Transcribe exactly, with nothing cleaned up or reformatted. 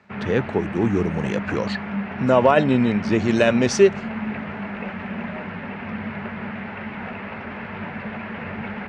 ortaya koyduğu yorumunu yapıyor. Navalny'nin zehirlenmesi